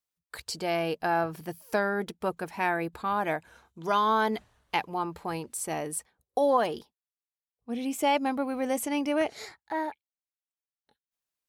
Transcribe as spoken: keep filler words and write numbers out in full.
today of the third book of Harry Potter, Ron at one point says, "Oi." What did he say? Remember we were listening to it? Uh,